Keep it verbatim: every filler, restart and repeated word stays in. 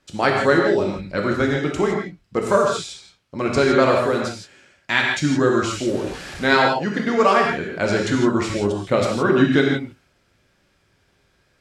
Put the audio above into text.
Mike Vrabel, and everything in between. But first, I'm going to tell you about our friends at Two Rivers Ford. Now, you can do what I did as a Two Rivers Ford customer, and you can